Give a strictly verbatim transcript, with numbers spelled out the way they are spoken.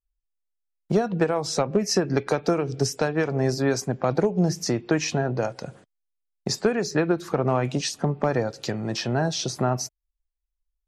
Я отбирал события, для которых достоверно известны подробности и точная дата. История следует в хронологическом порядке, начиная с шестнадцатого